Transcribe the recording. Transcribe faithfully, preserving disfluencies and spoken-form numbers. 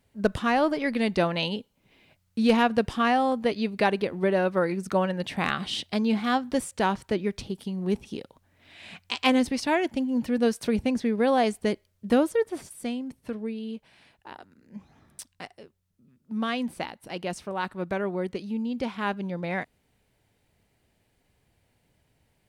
the pile that you're going to donate, you have the pile that you've got to get rid of or is going in the trash, and you have the stuff that you're taking with you. And as we started thinking through those three things, we realized that those are the same three um, uh, mindsets, I guess, for lack of a better word, that you need to have in your marriage.